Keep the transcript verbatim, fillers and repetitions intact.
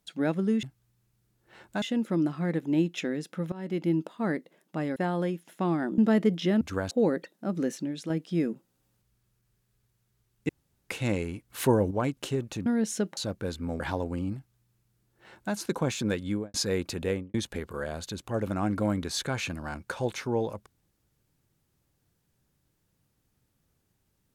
revolution. Revolution from the heart of nature is provided in part by our Valley Farm and by the generous support of listeners like you. It's okay for a white kid to dress up as more Halloween? That's the question that U S A Today newspaper asked as part of an ongoing discussion around cultural appropriation.